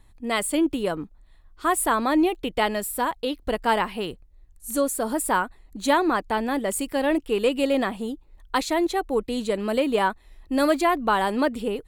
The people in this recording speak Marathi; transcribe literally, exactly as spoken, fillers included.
नॅसेन्टियम हा सामान्य टिटॅनसचा एक प्रकार आहे, जो सहसा ज्या मातांना लसीकरण केले गेले नाही अशांच्या पोटी जन्मलेल्या नवजात बाळांमध्ये